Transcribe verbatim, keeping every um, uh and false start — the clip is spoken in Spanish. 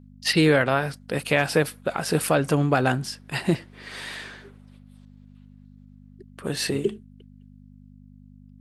Sí, ¿verdad? Es que hace, hace falta un balance. Pues sí.